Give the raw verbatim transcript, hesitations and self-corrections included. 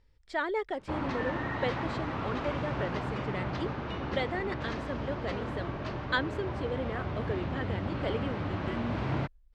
చాలా కచేరీలలో పెర్కషన్ ఒంటరిగా ప్రదర్శించడానికి ప్రధాన అంశంలో కనీసం అంశం చివరన ఒక విభాగాన్ని కలిగి ఉంటుంది.